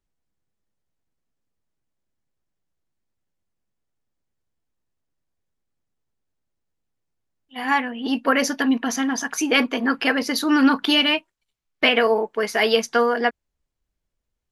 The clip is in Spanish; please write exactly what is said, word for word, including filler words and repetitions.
Claro, y por eso también pasan los accidentes, ¿no? Que a veces uno no quiere, pero pues ahí es todo la